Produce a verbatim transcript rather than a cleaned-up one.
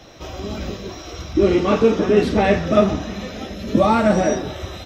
जो हिमाचल प्रदेश का एकदम द्वार है,